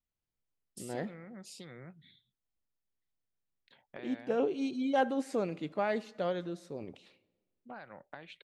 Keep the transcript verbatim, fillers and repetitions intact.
né? Sim, sim. É. Então, e, e a do Sonic? Qual é a história do Sonic? Mano, a, his-